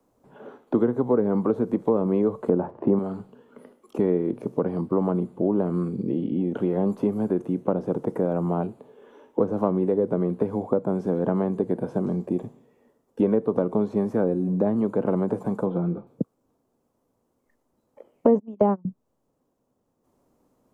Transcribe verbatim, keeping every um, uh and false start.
¿Tú crees que, por ejemplo, ese tipo de amigos que lastiman, que, que por ejemplo, manipulan y, y riegan chismes de ti para hacerte quedar mal, o esa familia que también te juzga tan severamente que te hace mentir, tiene total conciencia del daño que realmente están causando? Pues mira,